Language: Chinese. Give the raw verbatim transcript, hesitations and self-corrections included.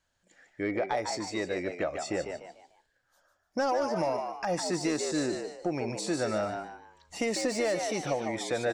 有一个爱世界的一个表现。那为什么爱世界是不明智的呢？其实世界系统与神的